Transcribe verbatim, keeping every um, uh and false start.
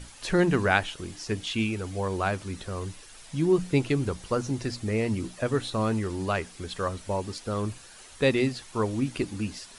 "Turn to Rashleigh," said she in a more lively tone. "You will think him the pleasantest man you ever saw in your life, Mister Osbaldistone; that is, for a week at least.